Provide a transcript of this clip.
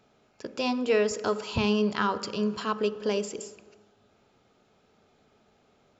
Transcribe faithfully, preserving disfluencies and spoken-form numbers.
The dangers of hanging out in public places.